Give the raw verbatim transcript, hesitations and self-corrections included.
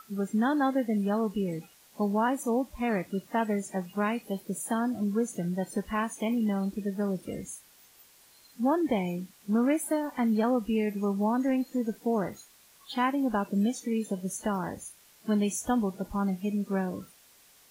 was none other than Yellowbeard, a wise old parrot with feathers as bright as the sun and wisdom that surpassed any known to the villagers. One day, Marissa and Yellowbeard were wandering through the forest, chatting about the mysteries of the stars, when they stumbled upon a hidden grove.